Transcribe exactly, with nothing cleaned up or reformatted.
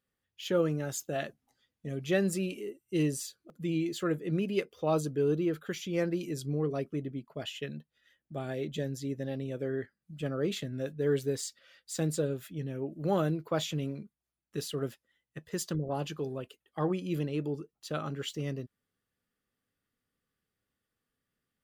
showing us that, you know, Gen Z is the sort of immediate plausibility of Christianity is more likely to be questioned by Gen Z than any other generation. That there's this sense of, you know, one, questioning this sort of epistemological, like, are we even able to understand and